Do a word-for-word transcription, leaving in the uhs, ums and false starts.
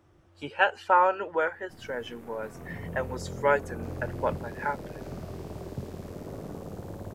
He had found where his treasure was, and was frightened at what might happen.